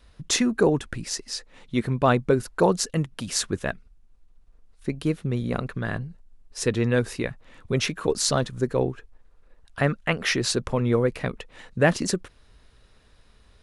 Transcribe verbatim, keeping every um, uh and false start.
Two gold pieces. You can buy both gods and geese with them." "Forgive me, young man," said Oenothea, when she caught sight of the gold. "I am anxious upon your account. That is a